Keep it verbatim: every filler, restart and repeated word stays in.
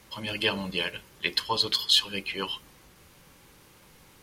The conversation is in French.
Première Guerre mondiale, les trois autres survécurent.